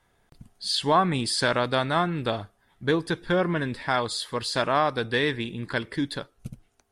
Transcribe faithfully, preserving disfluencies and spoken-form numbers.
Swami Saradananda built a permanent house for Sarada Devi in Calcutta.